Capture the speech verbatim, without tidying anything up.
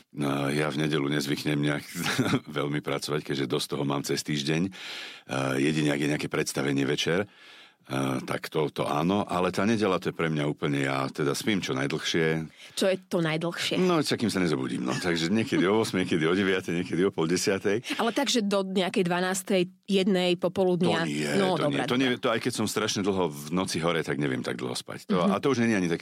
No, ja v nedeľu nezvyknem nejak veľmi pracovať, keďže dosť toho mám cez týždeň. Jedine, ak je nejaké predstavenie večer, tak to, to áno, ale tá nedeľa to je pre mňa úplne, ja teda spím čo najdlhšie. Čo je to najdlhšie? No, čakým sa nezabudím, no. Takže niekedy o ôsmej, niekedy o deviatej, niekedy o pol desiatej. Ale takže do nejakej dvanástej, jednej popoludnia? To nie, no, to, nie, to nie, to aj keď som strašne dlho v noci hore, tak neviem tak dlho spať. To, mm-hmm. A to už nie je ani také